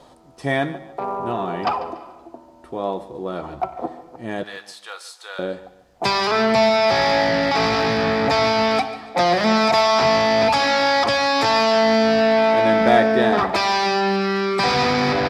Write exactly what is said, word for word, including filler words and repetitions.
ten, nine, twelve, eleven. And it's just... Uh, and then back down.